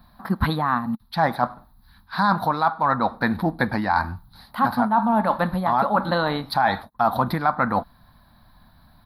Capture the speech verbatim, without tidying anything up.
คือพยานใช่ครับห้ามคนรับมรดกเป็นผู้เป็นพยานถ้าคนรับมรดกเป็นพยานก็อดเลยใช่คนที่รับมรดก